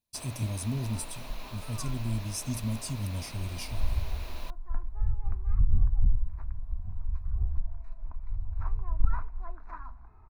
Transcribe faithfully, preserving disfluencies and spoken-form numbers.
С этой возможностью мы хотели бы объяснить мотивы нашего решения.